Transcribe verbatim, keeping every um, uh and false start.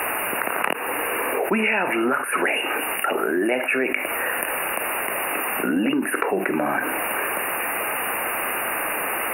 We have Luxray, electric Lynx Pokemon.